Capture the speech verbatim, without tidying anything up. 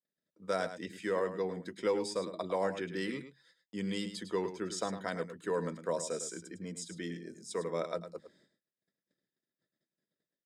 that if you are going to close a, a larger deal, you need to go through some kind of procurement process. It, it needs to be sort of a, a,